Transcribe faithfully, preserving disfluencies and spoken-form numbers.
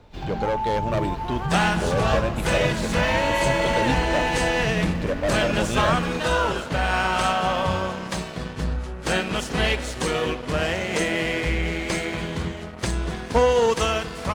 Yo creo que es una virtud poder tener diferentes puntos de vista y trepar en armonía.